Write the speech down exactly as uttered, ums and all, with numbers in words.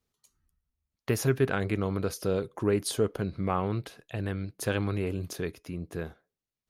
Deshalb wird angenommen, dass der Great Serpent Mound einem zeremoniellen Zweck diente.